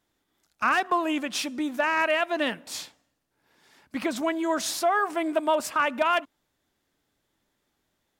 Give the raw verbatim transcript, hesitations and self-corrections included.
I believe it should be that evident. Because when you're serving the Most High God,